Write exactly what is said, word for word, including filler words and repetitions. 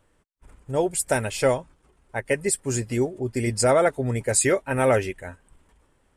No obstant això, aquest dispositiu utilitzava la comunicació analògica.